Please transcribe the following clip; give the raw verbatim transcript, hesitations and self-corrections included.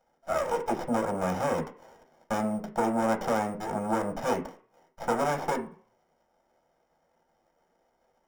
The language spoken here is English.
uh, it's not in my head, and they want to try and do it in one take. So when I said